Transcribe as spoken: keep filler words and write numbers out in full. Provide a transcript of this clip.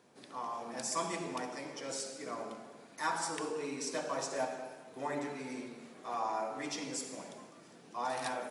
Um, and some people might think just, you know, absolutely step by step going to be uh, reaching this point. I have